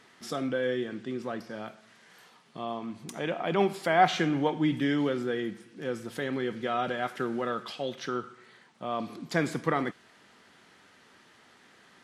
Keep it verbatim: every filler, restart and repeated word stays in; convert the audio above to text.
Sunday and things like that. Um, I, I don't fashion what we do as a as the family of God after what our culture um, tends to put on the